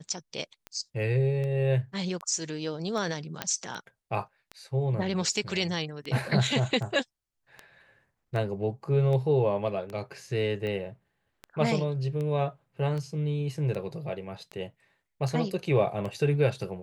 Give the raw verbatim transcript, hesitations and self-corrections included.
っちゃって、ええ、はい、よくするようにはなりました。あ、そうなんで誰もしてくれすね。ないので。なんか僕の方はまだ学生で、まあはい。その自分はフランスに住んでたことがありまして、まあそはい。の時はあの一人暮らしとかも